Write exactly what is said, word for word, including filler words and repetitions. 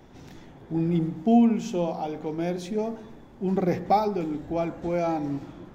un impulso al comercio, un respaldo en el cual puedan